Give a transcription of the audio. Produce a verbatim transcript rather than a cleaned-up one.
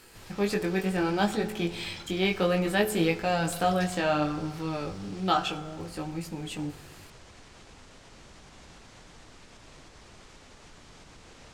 Хочу дивитися на наслідки тієї колонізації, яка сталася в нашому цьому існуючому.